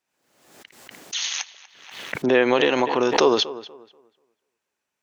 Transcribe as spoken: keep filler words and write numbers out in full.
De memoria no me acuerdo de todos.